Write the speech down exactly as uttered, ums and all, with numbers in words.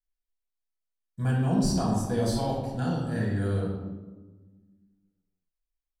Men någonstans det jag saknar är ju